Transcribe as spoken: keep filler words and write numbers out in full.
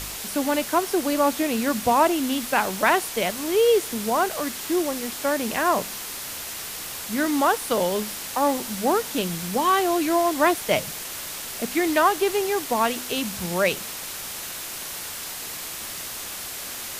So when it comes to weight loss journey, your body needs that rest day, at least one or two when you're starting out. Your muscles are working while you're on rest day. If you're not giving your body a break,